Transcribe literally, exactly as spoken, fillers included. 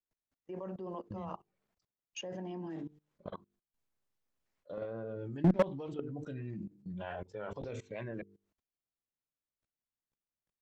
دي برضو مم. نقطة شايفة ان هي مهمة. آه. آه، من النقط برضو اللي ممكن ناخدها في عين